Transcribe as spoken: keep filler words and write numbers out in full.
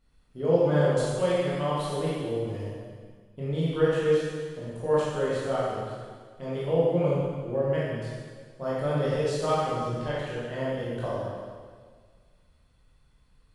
The old man was quite an obsolete old man, in knee breeches and coarse gray stockings, and the old woman wore mittens, like unto his stockings in texture and in color.